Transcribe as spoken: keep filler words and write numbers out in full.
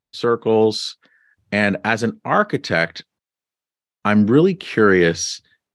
circles. And as an architect, I'm really curious